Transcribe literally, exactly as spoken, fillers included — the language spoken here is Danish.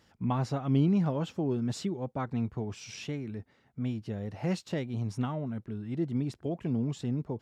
Mahsa Amini har også fået massiv opbakning på sociale medier. Et hashtag i hendes navn er blevet et af de mest brugte nogensinde på